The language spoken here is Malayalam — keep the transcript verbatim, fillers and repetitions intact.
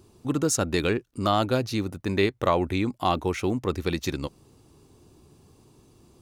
സുകൃതസദ്യകൾ നാഗാ ജീവിതത്തിന്റെ പ്രൗഢിയും ആഘോഷവും പ്രതിഫലിച്ചിരുന്നു.